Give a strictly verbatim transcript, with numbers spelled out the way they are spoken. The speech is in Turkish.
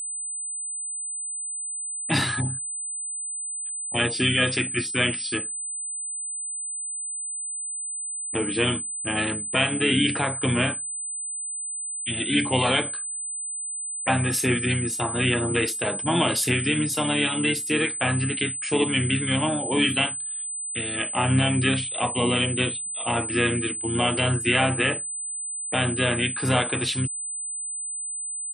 Her şeyi gerçekleştiren kişi. Tabii canım. Yani ben de ilk hakkımı e, ilk olarak ben de sevdiğim insanları yanımda isterdim, ama sevdiğim insanları yanımda isteyerek bencillik etmiş olur muyum bilmiyorum, ama o yüzden e, annemdir, ablalarımdır, abilerimdir, bunlardan ziyade ben de hani kız arkadaşımı